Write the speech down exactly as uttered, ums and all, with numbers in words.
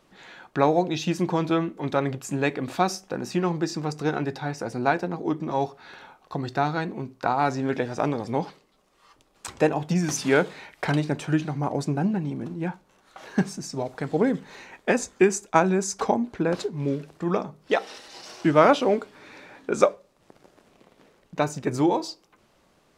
Blaurock nicht schießen konnte und dann gibt es ein Leck im Fass, dann ist hier noch ein bisschen was drin an Details, da ist eine Leiter nach unten auch, komme ich da rein und da sehen wir gleich was anderes noch. Denn auch dieses hier kann ich natürlich nochmal auseinandernehmen, ja, das ist überhaupt kein Problem. Es ist alles komplett modular, ja, Überraschung. So, das sieht jetzt so aus.